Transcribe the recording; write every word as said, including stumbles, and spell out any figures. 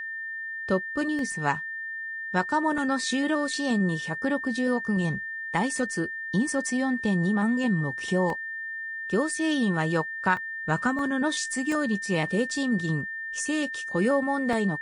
トップニュースは、若者の就労支援にひゃくろくじゅうおくえん、大卒、引率 よんてんにまんえん目標。行政院はよっか、若者の失業率や低賃金、非正規雇用問題の